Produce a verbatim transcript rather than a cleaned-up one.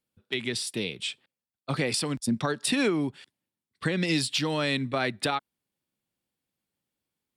biggest stage. Okay, so in part two, Prim is joined by Doc